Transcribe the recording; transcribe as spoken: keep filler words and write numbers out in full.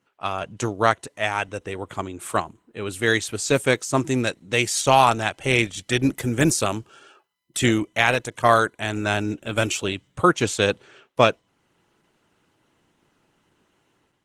uh, direct ad that they were coming from. It was very specific, something that they saw on that page didn't convince them to add it to cart and then eventually purchase it. But